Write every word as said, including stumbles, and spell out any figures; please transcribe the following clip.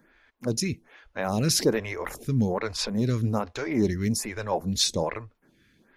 Ydy, mae anes gyda ni wrth y môr yn syniad ofnadwy i rywun sydd yn ofn storm.